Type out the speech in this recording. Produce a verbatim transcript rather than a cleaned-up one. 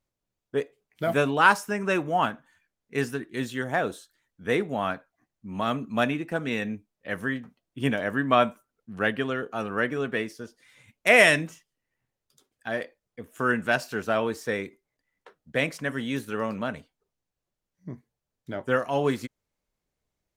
They, no. The last thing they want is that is your house. They want mom, money to come in every, you know, every month, regular on a regular basis. And I, for investors, I always say banks never use their own money. Hmm. No, they're always